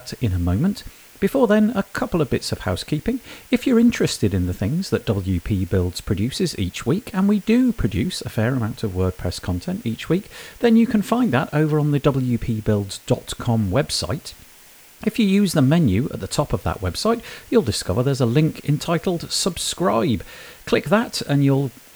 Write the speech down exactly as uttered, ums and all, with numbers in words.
in a moment. Before then, a couple of bits of housekeeping. If you're interested in the things that W P Builds produces each week, and we do produce a fair amount of WordPress content each week, then you can find that over on the W P builds dot com website. If you use the menu at the top of that website, you'll discover there's a link entitled Subscribe. Click that and you'll